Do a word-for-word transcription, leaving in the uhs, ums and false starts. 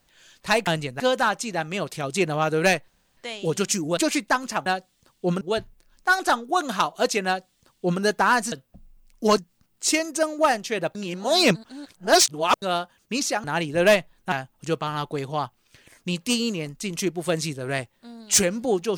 台很简单，科大既然没有条件的话，对不对？对，我就去问，就去当场呢，我们问，当场问好，而且呢，我们的答案是，我千真万确的，你们也那个你想哪里，对不对？那我就帮他规划。你第一年进去不分系，对不对？嗯，全部就